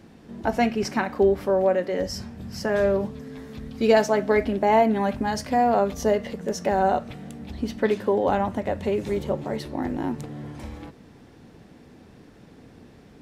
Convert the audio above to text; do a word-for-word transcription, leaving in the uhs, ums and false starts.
I think he's kind of cool for what it is. So if you guys like Breaking Bad and you like Mezco, I would say pick this guy up. He's pretty cool. I don't think I paid retail price for him though.